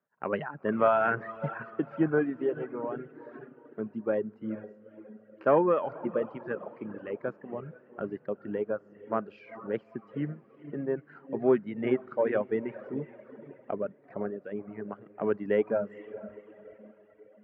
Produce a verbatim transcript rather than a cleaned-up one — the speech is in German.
Aber ja, Denver hat vier null die Serie gewonnen. Und die beiden Teams, ich glaube auch die beiden Teams haben auch gegen die Lakers gewonnen. Also ich glaube, die Lakers waren das schwächste Team in den, obwohl die Nets traue ich auch wenig zu. Aber kann man jetzt eigentlich nicht mehr machen. Aber die Lakers